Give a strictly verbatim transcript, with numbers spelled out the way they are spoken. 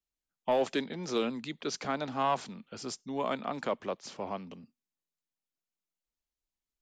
Auf den Inseln gibt es keinen Hafen, es ist nur ein Ankerplatz vorhanden.